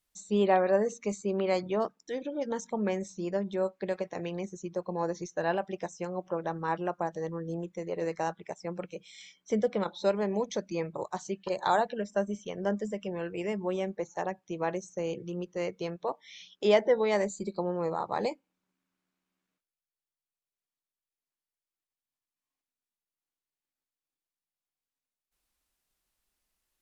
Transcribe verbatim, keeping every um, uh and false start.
Sí, la verdad es que sí. Mira, yo, yo creo que más convencido. Yo creo que también necesito como desinstalar la aplicación o programarla para tener un límite diario de cada aplicación porque siento que me absorbe mucho tiempo. Así que ahora que lo estás diciendo, antes de que me olvide, voy a empezar a activar ese límite de tiempo y ya te voy a decir cómo me va, ¿vale?